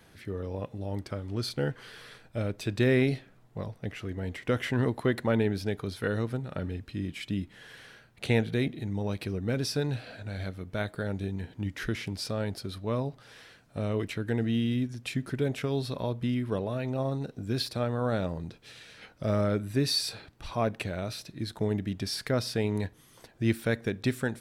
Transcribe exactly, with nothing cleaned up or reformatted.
if you're a long-time listener. Uh, today, well, actually my introduction real quick. My name is Nicholas Verhoeven. I'm a PhD candidate in molecular medicine, and I have a background in nutrition science as well, uh, which are going to be the two credentials I'll be relying on this time around. Uh, this podcast is going to be discussing the effect that different